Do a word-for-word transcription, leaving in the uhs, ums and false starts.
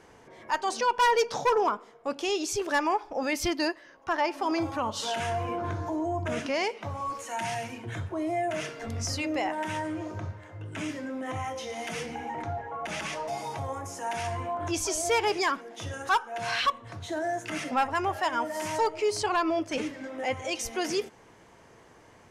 Attention à pas aller trop loin, ok? Ici, vraiment, on va essayer de, pareil, former une planche. Ok? Super. Ici, serrez bien. Hop, hop. On va vraiment faire un focus sur la montée. Être explosif.